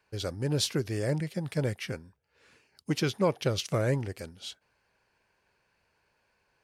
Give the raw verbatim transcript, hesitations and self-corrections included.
is a minister of the Anglican Connection, which is not just for Anglicans.